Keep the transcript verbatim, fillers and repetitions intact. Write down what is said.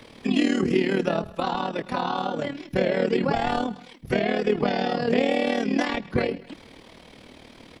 You hear the Father calling, fare thee well, fare thee well in that great